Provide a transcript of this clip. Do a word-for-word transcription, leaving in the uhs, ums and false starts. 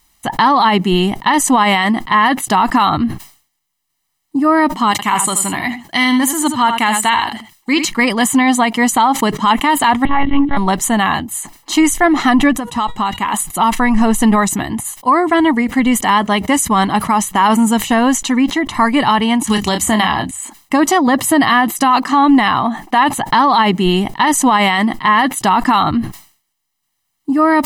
L I B S Y N ads dot com. You're a podcast listener, and this is a podcast ad. Reach great listeners like yourself with podcast advertising from Libsyn Ads. Choose from hundreds of top podcasts offering host endorsements, or run a reproduced ad like this one across thousands of shows to reach your target audience with Libsyn Ads. Go to Libsyn Ads dot com now. That's L I B S Y N ads dot com. You're a